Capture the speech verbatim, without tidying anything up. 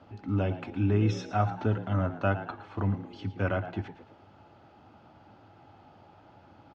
like lace after an attack from hyperactive